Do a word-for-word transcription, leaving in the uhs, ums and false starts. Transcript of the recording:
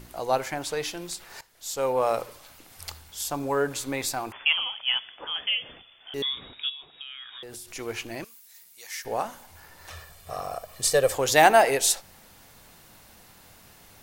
a lot of translations. So uh, some words may sound his Jewish name, Yeshua. Uh, instead of Hosanna, it's